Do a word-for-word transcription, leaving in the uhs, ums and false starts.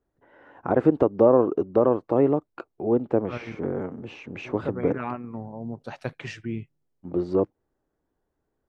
عارف انت الضرر الضرر طايلك، وانت مش ايوه، مش مش وانت واخد بعيد بالك. عنه او ما بتحتكش بيه. بالظبط.